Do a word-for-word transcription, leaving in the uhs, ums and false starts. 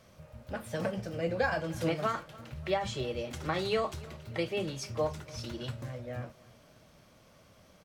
Mazza, quanto maleducato, insomma. Mi fa piacere, ma io preferisco Siri. Aia.